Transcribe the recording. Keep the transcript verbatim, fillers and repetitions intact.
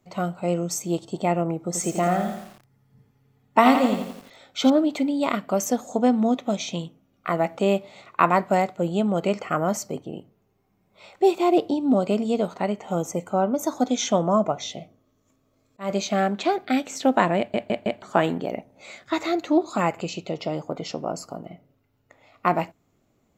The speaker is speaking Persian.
تانک‌های روسی یکدیگر رو می‌بوسیدن؟ بله، شما میتونید یه عکاس خوب مد باشین. البته اول باید با یه مدل تماس بگیرید. بهتره این مدل یه دختر تازه کار مثل خود شما باشه. بعدش هم چند عکس رو برای خواهیم گرفت. قطعاً طول خواهد کشید تا جای خودش رو باز کنه. البته